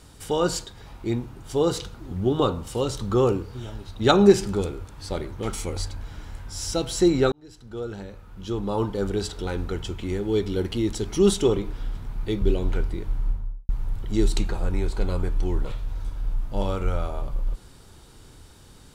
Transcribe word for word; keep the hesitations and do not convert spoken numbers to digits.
first in first woman, first girl, youngest, youngest girl, sorry, not first, सबसे youngest girl है जो mount Everest climb कर चुकी है. वो एक लड़की, इट्स अ ट्रू स्टोरी, एक बिलोंग करती है. ये उसकी कहानी है, उसका नाम है पूर्णा. और